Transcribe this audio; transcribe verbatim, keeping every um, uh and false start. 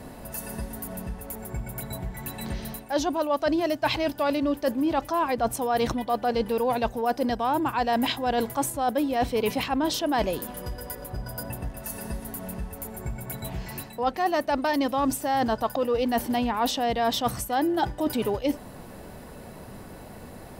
الجبهة الوطنية للتحرير تعلن تدمير قاعدة صواريخ مضادة للدروع لقوات النظام على محور القصابية في ريف حماة الشمالي. وكالة أنباء نظام سانا تقول إن اثني عشر شخصا قتلوا